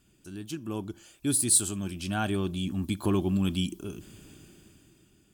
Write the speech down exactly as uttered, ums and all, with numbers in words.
Leggi il blog. Io stesso sono originario di un piccolo comune di eh,